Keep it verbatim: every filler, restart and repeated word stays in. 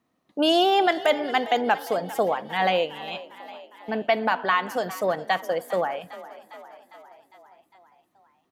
มีมันเป็นมันเป็นแบบสวนๆอะไรอย่างงี้มันเป็นแบบร้านสวนๆจัดสวยๆ